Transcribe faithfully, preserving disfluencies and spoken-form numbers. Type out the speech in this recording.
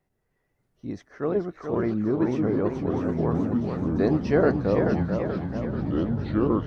He is currently recording new material for Then Jericho. Then Jericho.